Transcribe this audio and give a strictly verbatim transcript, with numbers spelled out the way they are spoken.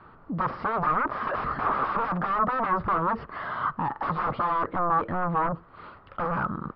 the servants have gone by those words, uh, as you hear in the interview. Um,